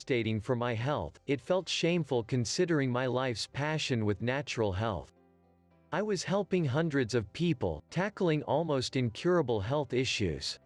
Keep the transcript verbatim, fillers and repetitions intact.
devastating for my health. It felt shameful considering my life's passion with natural health. I was helping hundreds of people, tackling almost incurable health issues.